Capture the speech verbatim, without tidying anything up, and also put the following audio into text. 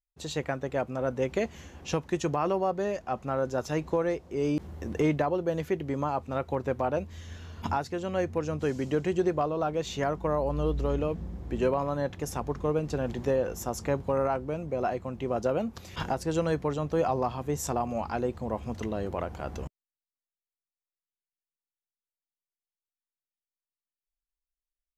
সেখান থেকে আপনারা দেখে সবকিছু ভালোভাবে আপনারা যাচাই করে এই এই ডাবল বেনিফিট বীমা আপনারা করতে পারেন। আজকের জন্য এই পর্যন্ত। এই ভিডিওটি যদি ভালো লাগে শেয়ার করার অনুরোধ রইল। বিজয় বাংলা নেটকে সাপোর্ট করবেন, চ্যানেলটিতে সাবস্ক্রাইব করে রাখবেন, বেল আইকনটি বাজাবেন। আজকের জন্য এই পর্যন্তই। আল্লাহ হাফিজ। সালামু আলাইকুম রহমতুল্লাহি ওয়া বারাকাতুহু।